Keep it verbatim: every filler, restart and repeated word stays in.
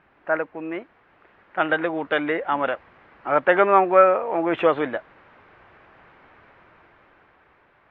തലക്കുന്നി, തണ്ടല്, കൂട്ടല്, അമരം. അകത്തേക്കൊന്നും നമുക്ക് നമുക്ക് വിശ്വാസമില്ല.